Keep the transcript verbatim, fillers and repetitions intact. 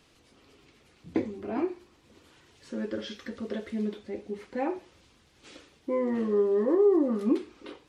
Dobra. Sobie troszeczkę podrapiemy tutaj główkę.